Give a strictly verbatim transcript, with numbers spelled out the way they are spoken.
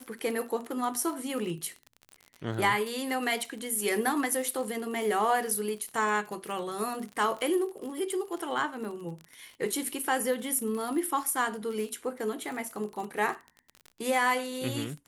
porque meu corpo não absorvia o lítio. Uhum. E aí meu médico dizia, não, mas eu estou vendo melhoras, o lítio está controlando e tal. Ele não, o lítio não controlava meu humor. Eu tive que fazer o desmame forçado do lítio, porque eu não tinha mais como comprar. E aí uhum.